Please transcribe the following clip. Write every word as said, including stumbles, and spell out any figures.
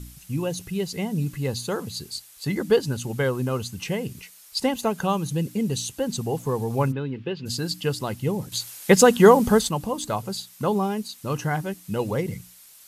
U S P S and U P S services, so your business will barely notice the change. Stamps dot com has been indispensable for over one million businesses just like yours. It's like your own personal post office. No lines, no traffic, no waiting.